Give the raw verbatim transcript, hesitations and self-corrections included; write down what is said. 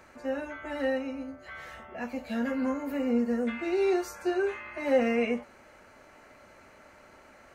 The rain, like a kind of movie that we used to hate.